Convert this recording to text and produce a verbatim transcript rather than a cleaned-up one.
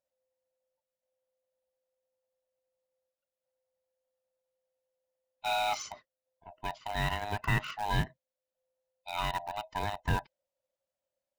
Isso, o cachoeira é uma cachoeira. E era uma tampa.